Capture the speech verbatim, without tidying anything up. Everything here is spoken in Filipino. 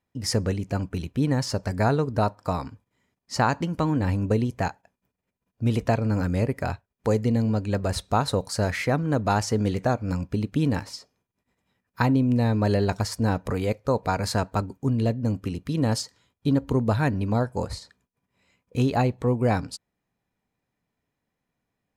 Igsabalitang Pilipinas sa tagalog dot com. Sa ating pangunahing balita, militar ng Amerika pwede nang maglabas-pasok sa siyam na base militar ng Pilipinas. Anim na malalakas na proyekto para sa pag-unlad ng Pilipinas inaprubahan ni Marcos. A I programs.